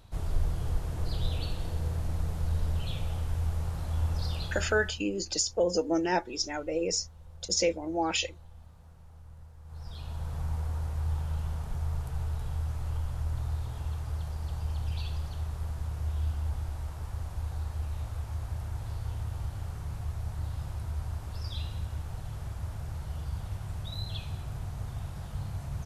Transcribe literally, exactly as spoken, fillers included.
Prefer to use disposable nappies nowadays to save on washing.